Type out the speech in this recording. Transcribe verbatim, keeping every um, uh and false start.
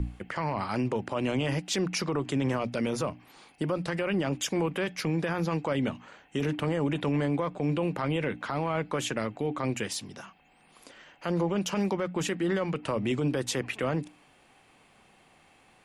평화, 안보, 번영의 핵심 축으로 기능해왔다면서 이번 타결은 양측 모두의 중대한 성과이며 이를 통해 우리 동맹과 공동 방위를 강화할 것이라고 강조했습니다. 한국은 천구백구십일 년부터 미군 배치에 필요한